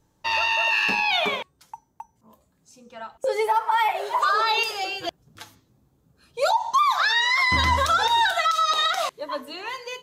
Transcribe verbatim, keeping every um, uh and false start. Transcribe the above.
新キャラ。辻さん前。ああ、いいね、いいね。やったー。やっぱ自分で